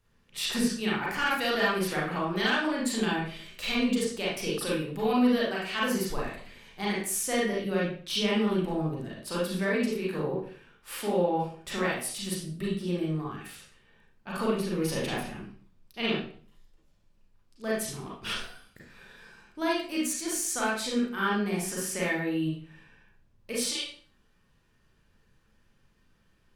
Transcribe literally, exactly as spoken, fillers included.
Because, you know, I kind of fell down this rabbit hole, and then I wanted to know, can you just get tics, or are you born with it? Like, how does this work? And it said that you are generally born with it. So it's very difficult for Tourette's to just begin in life, according to the research I found. Anyway, let's not. Like, it's just such an unnecessary... It's just,